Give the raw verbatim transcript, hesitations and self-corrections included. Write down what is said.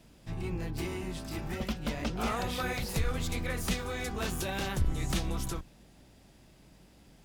И надеюсь, тебе я не ошибся. А у моей девочки красивые глаза. Не думал, что